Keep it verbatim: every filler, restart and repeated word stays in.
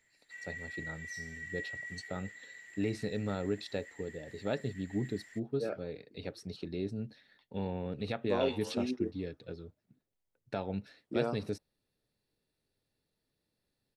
sag ich mal, Finanzen, Wirtschaft anfangen, lesen immer Rich Dad Poor Dad. Ich weiß nicht, wie gut das Buch ist, ja. weil ich habe es nicht gelesen und ich habe ja Nein, Wirtschaft studiert, also darum, ja. weiß nicht, das